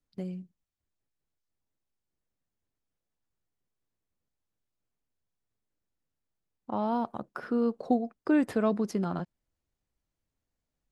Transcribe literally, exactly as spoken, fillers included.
네. 아, 아, 그 곡을 들어보진 않았.